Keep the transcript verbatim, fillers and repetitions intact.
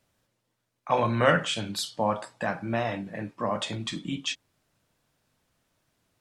Our merchants bought that man and brought him to Egypt.